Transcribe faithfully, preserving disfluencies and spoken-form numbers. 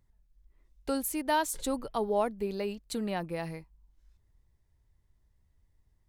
Tulsidas Chugh award ਦੇ ਲਈ ਚੁਣਿਆ ਗਿਆ ਹੈ।